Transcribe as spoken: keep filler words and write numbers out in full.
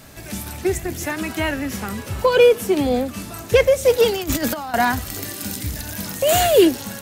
Πίστεψα, με κέρδισαν. Κορίτσι μου, γιατί συγκινήσεις τώρα? Τι?